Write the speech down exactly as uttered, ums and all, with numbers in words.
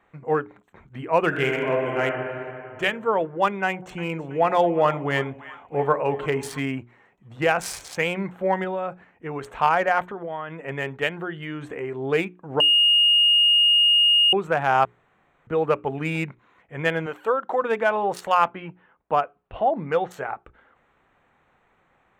or the other game of the night, Denver a one nineteen one oh one win over O K C. Yes, same formula. It was tied after one, and then Denver used a late run to close the half, build up a lead. And then in the third quarter, they got a little sloppy, but Paul Millsap,